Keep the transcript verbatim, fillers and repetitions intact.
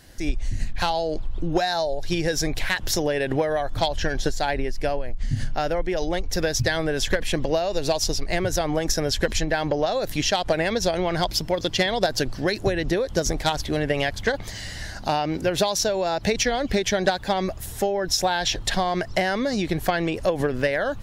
See how well he has encapsulated where our culture and society is going. Uh, there will be a link to this down in the description below. There's also some Amazon links in the description down below. If you shop on Amazon and want to help support the channel, that's a great way to do it. Doesn't cost you anything extra. Um, there's also uh, Patreon, patreon dot com forward slash Tom M. You can find me over there.